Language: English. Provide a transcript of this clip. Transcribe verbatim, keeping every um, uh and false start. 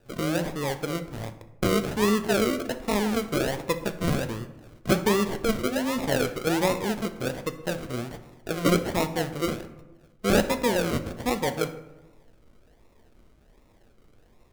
Lord Leslie Peck, who imposed upon his rest at the party, had been specially imposed in that intercourse with persons of the class of Ruth, nevertheless troubled with